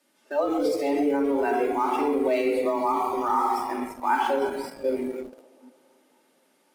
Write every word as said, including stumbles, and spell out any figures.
Philip was standing on the levee, watching the waves roll off the rocks and the splashes of spoon.